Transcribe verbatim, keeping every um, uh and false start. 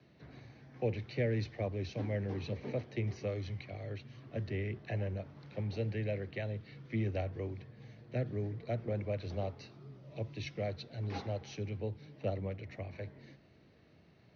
but it carries probably somewhere in the region of fifteen thousand cars a day in and out, comes into Letterkenny via that road. That road, that roundabout is not up to scratch and is not suitable for that amount of traffic.